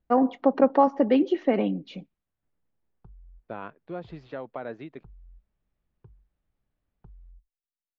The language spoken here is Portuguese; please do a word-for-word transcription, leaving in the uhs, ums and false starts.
Então, tipo, a proposta é bem diferente. Tá. Tu assiste já o Parasita?